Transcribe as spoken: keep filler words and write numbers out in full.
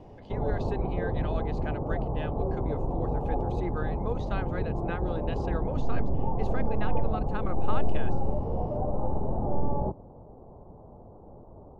Here we are sitting here in August, kind of breaking down what could be a fourth or fifth receiver, and most times, right, that's not really necessary, or most times it's frankly not getting a lot of time on a podcast.